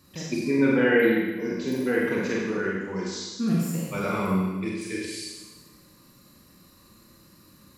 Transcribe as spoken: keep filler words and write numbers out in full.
It's in a very it's in a very contemporary voice, I see. but, um, it's it's